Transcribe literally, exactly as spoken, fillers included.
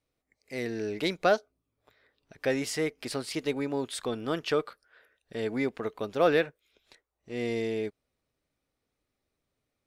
el gamepad. Acá dice que son siete Wiimotes con Nunchuk, eh, Wii U Pro Controller, eh,